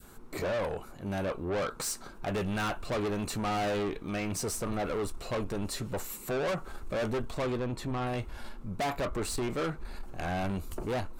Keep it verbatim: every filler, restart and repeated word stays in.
go, and that it works. I did not plug it into my main system that it was plugged into before, but I did plug it into my backup receiver, and yeah,